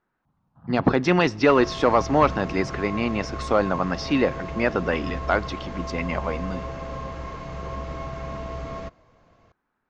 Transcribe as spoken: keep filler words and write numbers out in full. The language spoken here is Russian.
Необходимо сделать все возможное для искоренения сексуального насилия как метода или тактики ведения войны.